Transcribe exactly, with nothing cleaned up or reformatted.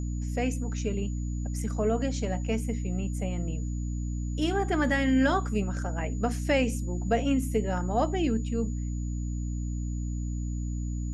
פייסבוק שלי, הפסיכולוגיה של הכסף עם ניצה יניב. אם אתם עדיין לא עוקבים אחריי בפייסבוק, באינסטגרם או ביוטיוב,